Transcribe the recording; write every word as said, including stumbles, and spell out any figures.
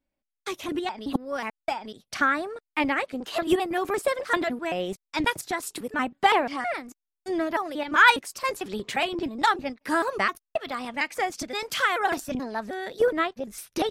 I can be anywhere, any time, and I can kill you in over seven hundred ways, and that's just with my bare hands. Not only am I extensively trained in non-combat, but I have access to the entire arsenal of the United States